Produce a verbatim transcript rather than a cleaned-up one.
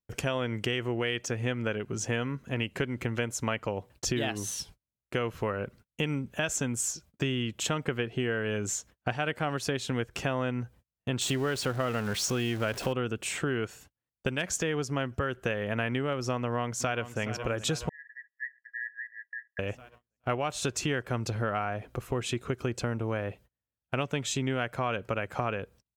Kellen gave away to him that it was him, and he couldn't convince Michael to yes. go for it. In essence, the chunk of it here is, I had a conversation with Kellen, and she wears her heart on her sleeve. I told her the truth. The next day was my birthday, and I knew I was on the wrong side the wrong of things, but I just wanted to. I watched a tear come to her eye before she quickly turned away. I don't think she knew I caught it, but I caught it.